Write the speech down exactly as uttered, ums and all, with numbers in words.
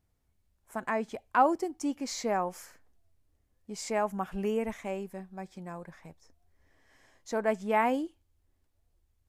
vanuit je authentieke zelf jezelf mag leren geven wat je nodig hebt. Zodat jij